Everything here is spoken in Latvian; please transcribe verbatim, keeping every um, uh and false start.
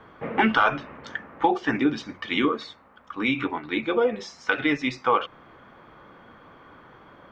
Un tad pulksten divdesmit trijos līgava un līgavainis sagriezīs torti.